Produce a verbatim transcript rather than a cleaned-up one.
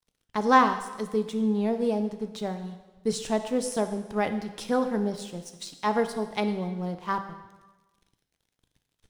At last, as they drew near the end of the journey, this treacherous servant threatened to kill her mistress if she ever told anyone what had happened.